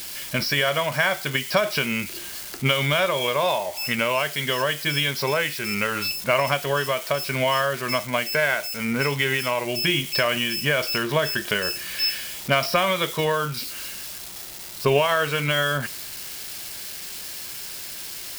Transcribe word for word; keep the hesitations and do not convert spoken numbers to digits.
And see, I don't have to be touching no metal at all. You know, I can go right through the insulation. There's, I don't have to worry about touching wires or nothing like that. And it'll give you an audible beep telling you, yes, there's electric there. Now, some of the cords, the wires in there,